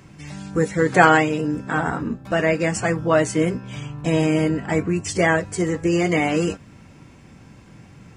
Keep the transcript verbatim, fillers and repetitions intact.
with her dying, um, but I guess I wasn't, and I reached out to the V N A.